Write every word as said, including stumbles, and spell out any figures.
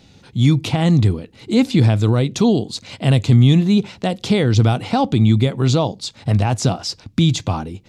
You can do it if you have the right tools and a community that cares about helping you get results. And that's us, Beachbody.